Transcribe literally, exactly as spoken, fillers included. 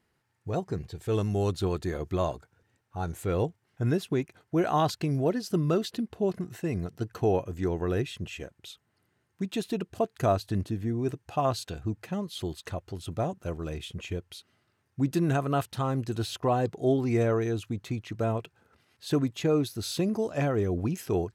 Welcome to Phil and Maud's audio blog. I'm Phil, and this week we're asking what is the most important thing at the core of your relationships. We just did a podcast interview with a pastor who counsels couples about their relationships. We didn't have enough time to describe all the areas we teach about, so we chose the single area we thought